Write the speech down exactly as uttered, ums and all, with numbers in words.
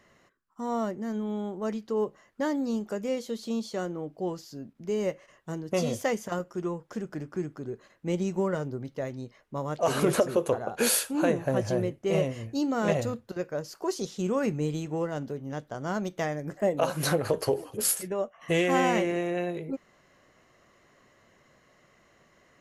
はい、あの、割と何人かで初心者のコースで、あの、小ええ。さいサークルをくるくるくるくるメリーゴーランドみたいに回っあ、てるやなるほど。つから、はいうん、始はいはい。えめて、え、え今ちょっえ。とだから少し広いメリーゴーランドになったな、みたいなぐらいあ、のなるほど。感じですけど、はい。ええ